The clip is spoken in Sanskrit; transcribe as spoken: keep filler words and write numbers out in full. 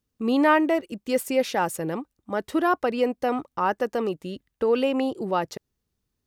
मीनाण्डर् इत्यस्य शासनं मथुरापर्यन्तम् आततम् इति टोलेमी उवाच।